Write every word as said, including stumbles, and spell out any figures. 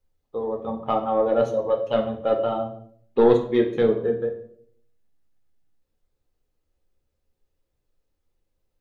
तो मतलब खाना वगैरह सब अच्छा मिलता था, दोस्त भी अच्छे होते थे।